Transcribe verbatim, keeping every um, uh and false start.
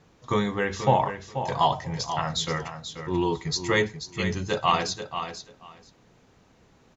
going very far, the alchemist answered, looking straight into the eyes.